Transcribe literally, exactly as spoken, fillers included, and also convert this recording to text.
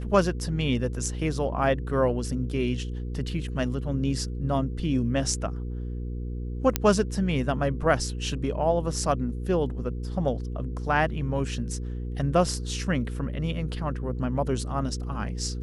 was it to me that this hazel-eyed girl was engaged to teach my little niece non più mesta? What was it to me that my breast should be all of a sudden filled with a tumult of glad emotions, and thus shrink from any encounter with my mother's honest eyes?